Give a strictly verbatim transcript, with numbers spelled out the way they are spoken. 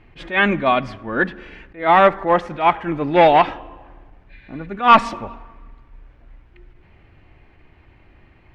understand God's word. They are, of course, the doctrine of the law and of the gospel.